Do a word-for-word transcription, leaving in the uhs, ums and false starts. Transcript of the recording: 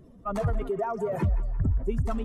I'll never make it out, yeah. Please tell me